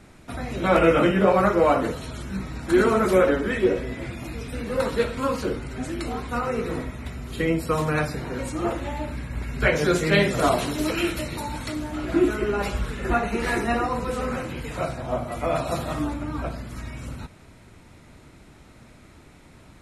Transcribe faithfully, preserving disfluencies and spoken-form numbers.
No, no, no, you don't want to go out there. You don't want to go out there. Video. Go, get closer. Chainsaw Massacre. Texas Chainsaw. Like, cut his head off or something?